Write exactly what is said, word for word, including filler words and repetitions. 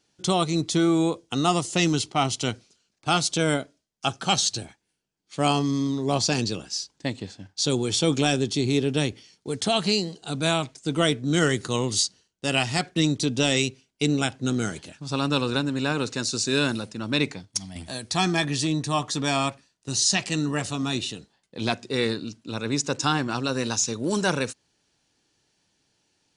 Talking to another famous pastor, Pastor Acosta from Los Angeles. Thank you, sir. So we're so glad that you're here today. We're talking about the great miracles that are happening today in Latin America. Estamos hablando de los grandes milagros que han sucedido en Latinoamérica. Amén. Uh, Time magazine talks about the Second Reformation. La, eh, la revista Time habla de la segunda reforma.